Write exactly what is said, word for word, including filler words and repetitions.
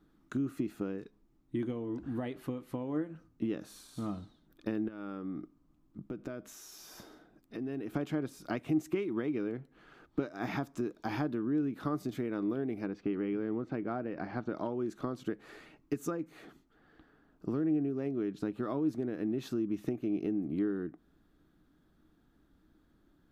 goofy foot. You go right foot forward? Yes. Huh. And, um, but that's, and then if I try to, I can skate regular, but I have to, I had to really concentrate on learning how to skate regular. And once I got it, I have to always concentrate. It's like learning a new language. Like you're always going to initially be thinking in your